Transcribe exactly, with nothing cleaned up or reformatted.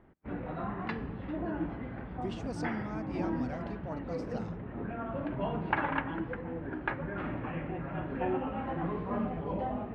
विश्वसंवाद या मराठी पॉडकास्टचा